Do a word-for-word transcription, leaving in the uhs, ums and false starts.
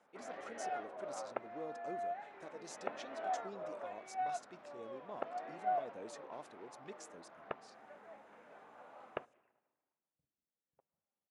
It is a principle of criticism the world over that the distinctions between the arts must be clearly marked, even by those who afterwards mix those arts.